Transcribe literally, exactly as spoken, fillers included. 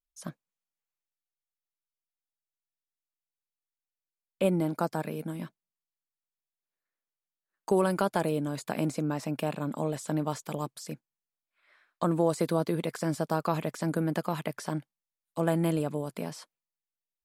Ennen Katariinoja. Kuulen Katariinoista ensimmäisen kerran ollessani vasta lapsi. On vuosi tuhatyhdeksänsataakahdeksankymmentäkahdeksan. Olen neljävuotias.